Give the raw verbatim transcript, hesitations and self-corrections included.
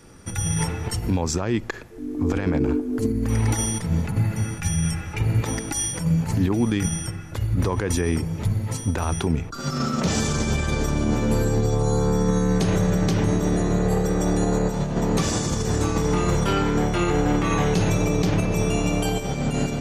Mozaik vremena. Ljudi, događaji, datumi.